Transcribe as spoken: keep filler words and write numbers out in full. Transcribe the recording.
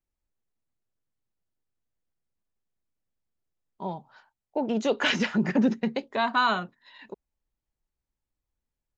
어, 꼭 이 주까지 안 가도 되니까.